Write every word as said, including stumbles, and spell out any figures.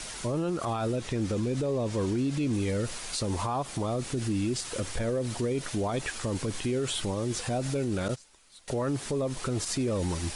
On an islet in the middle of a reedy mere, some half-mile to the east, a pair of great white trumpeter swans had their nest, scornful of concealment.